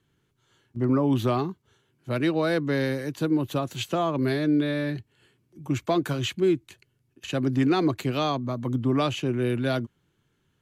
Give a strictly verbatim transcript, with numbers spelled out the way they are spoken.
במלוא עוזה, ואני רואה בעצם הוצאת השטר מעין אה, גושפנקה רשמית, שהמדינה מכירה בגדולה של לאה.